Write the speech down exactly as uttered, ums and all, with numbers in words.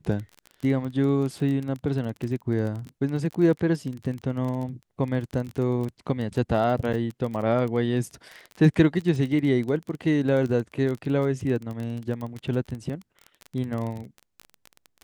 Tan. Digamos, yo soy una persona que se cuida, pues no se cuida, pero sí intento no comer tanto comida chatarra y tomar agua y esto. Entonces creo que yo seguiría igual porque la verdad creo que la obesidad no me llama mucho la atención y no,